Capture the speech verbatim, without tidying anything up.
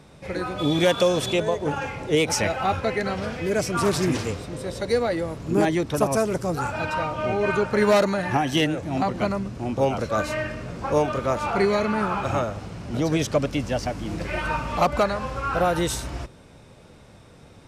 तो उसके एक से। आपका क्या नाम है? मेरा शमशेर सिंह है। शमशेर सगे भाई हो आप? मैं जो चाचा लड़का हूं। अच्छा, और जो परिवार में है? हाँ, ये आपका नाम? ओम प्रकाश। ओम प्रकाश परिवार में हो? हाँ, जो भी उसका भतीजा साथी। आपका नाम? राजेश।